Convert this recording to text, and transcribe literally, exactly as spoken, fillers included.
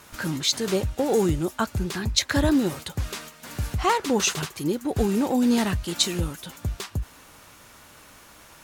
Kılmıştı ve o oyunu aklından çıkaramıyordu. Her boş vaktini bu oyunu oynayarak geçiriyordu.